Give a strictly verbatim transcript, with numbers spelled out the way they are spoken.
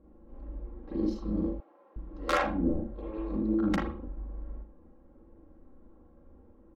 Песни для